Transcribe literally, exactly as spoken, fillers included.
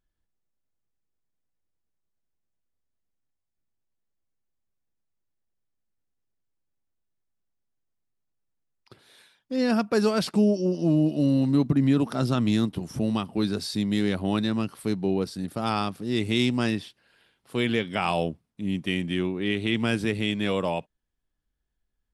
É, rapaz, eu acho que o, o, o- o meu primeiro casamento foi uma coisa assim meio errônea, mas que foi boa assim. Ah, errei, mas foi legal, entendeu? Errei, mas errei na Europa.